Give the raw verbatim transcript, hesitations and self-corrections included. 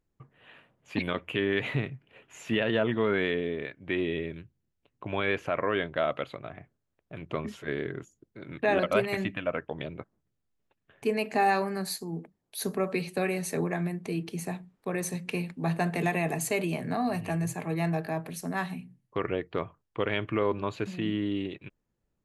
sino que sí hay algo de, de como de desarrollo en cada personaje. Entonces, mm, la Claro, verdad es que sí te tienen, la recomiendo. tiene cada uno su, su propia historia seguramente y quizás por eso es que es bastante larga la serie, ¿no? Están Ujú. desarrollando a cada personaje. Correcto. Por ejemplo, no sé Mm. si